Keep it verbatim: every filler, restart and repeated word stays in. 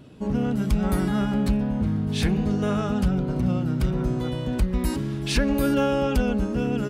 Shangri-La, la la la la la. Shangri-La, la la la la